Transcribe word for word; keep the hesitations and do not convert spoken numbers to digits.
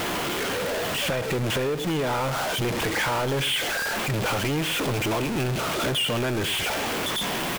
Seit demselben Jahr lebte Kalisch in Paris und London als Journalist.